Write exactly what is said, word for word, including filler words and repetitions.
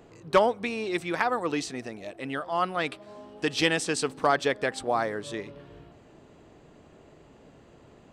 don't be, if you haven't released anything yet, and you're on, like, the genesis of Project X, Y, or Z,